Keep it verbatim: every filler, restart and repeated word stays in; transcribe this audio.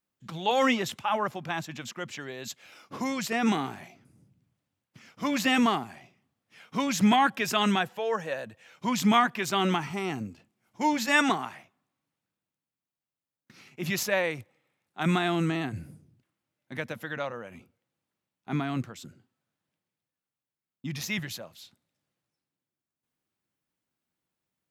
glorious, powerful passage of Scripture is, whose am I? Whose am I? Whose mark is on my forehead? Whose mark is on my hand? Whose am I? If you say, I'm my own man, I got that figured out already. I'm my own person. You deceive yourselves.